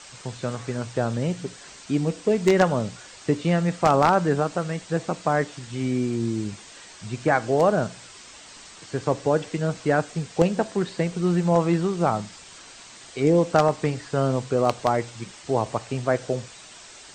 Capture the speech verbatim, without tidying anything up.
funciona o financiamento. E muito doideira, mano. Você tinha me falado exatamente dessa parte de, de que agora você só pode financiar cinquenta por cento dos imóveis usados. Eu tava pensando pela parte de, porra, pra quem vai comprar,